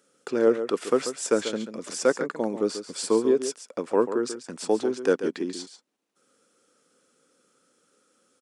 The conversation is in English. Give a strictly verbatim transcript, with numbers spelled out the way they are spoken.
Declared the first session of the Second Congress of Soviets of Workers and Soldiers' Deputies.